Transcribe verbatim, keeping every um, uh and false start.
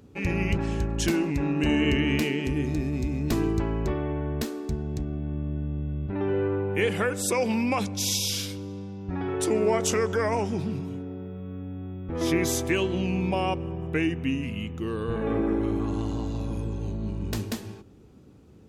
To me, it hurts so much to watch her go. She's still my baby girl.